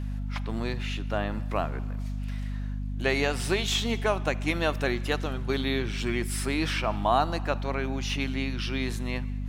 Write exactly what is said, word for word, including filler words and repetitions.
что мы считаем правильным. Для язычников такими авторитетами были жрецы, шаманы, которые учили их жизни.